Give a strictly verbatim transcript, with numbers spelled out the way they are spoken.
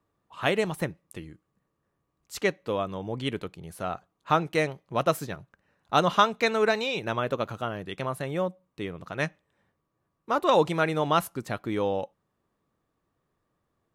入れませんっていう。チケットをあのもぎるときにさ、半券渡すじゃん。あの半券の裏に名前とか書かないといけませんよっていうのとかね。まあ、あとはお決まりのマスク着用